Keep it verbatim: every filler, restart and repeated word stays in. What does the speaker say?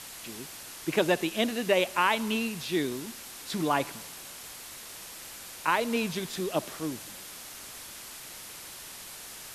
Julie, because at the end of the day, I need you to like me. I need you to approve me.